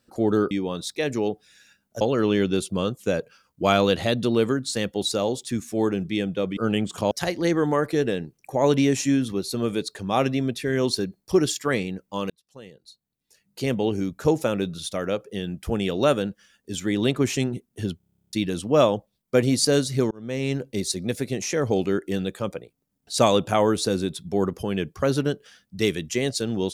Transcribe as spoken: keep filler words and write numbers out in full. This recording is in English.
quarter on schedule. Earlier this month that while it had delivered sample cells to Ford and B M W, earnings call, tight labor market and quality issues with some of its commodity materials had put a strain on its plans. Campbell, who co-founded the startup in twenty eleven, is relinquishing his seat as well, but he says he'll remain a significant shareholder in the company. Solid Power says its board-appointed president, David Jansen, will